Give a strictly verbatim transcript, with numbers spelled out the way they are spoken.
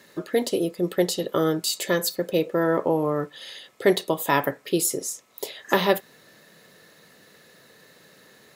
Print it, you can print it onto transfer paper or printable fabric pieces. I have